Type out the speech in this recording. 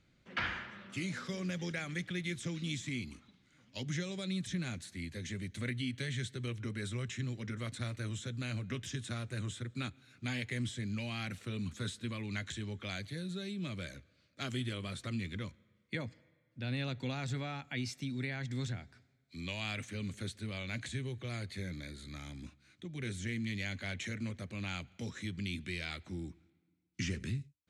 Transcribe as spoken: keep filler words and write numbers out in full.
Ticho, nebo dám vyklidit soudní síň. Obžalovaný třináctý, takže vy tvrdíte, že jste byl v době zločinu od dvacátého sedmého do třicátého srpna na jakémsi Noir Film Festivalu na Křivoklátě? Zajímavé. A viděl vás tam někdo? Jo, Daniela Kolářová a jistý Uriáš Dvořák. Noir Film Festival na Křivoklátě neznám. To bude zřejmě nějaká černota plná pochybných bijáků. Že by?